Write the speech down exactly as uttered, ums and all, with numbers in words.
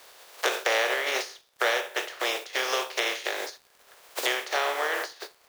The battery is spread between two locations, Newtownwards